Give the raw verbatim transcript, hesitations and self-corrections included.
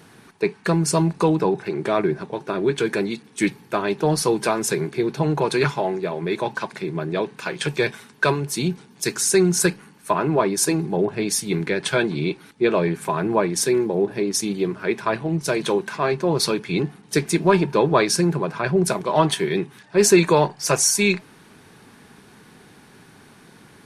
狄金森高度評價聯合國大會最近以絕大多數贊成票通過咗一項由美國及其盟友提出嘅禁止直升式反衛星武器試驗嘅倡議。呢類反衛星武器試驗喺太空製造太多嘅碎片，直接威脅到衛星同埋太空站嘅安全。喺四個實施